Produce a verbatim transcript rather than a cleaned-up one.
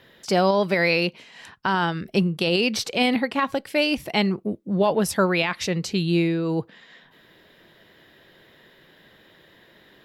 still very um, engaged in her Catholic faith? And what was her reaction to you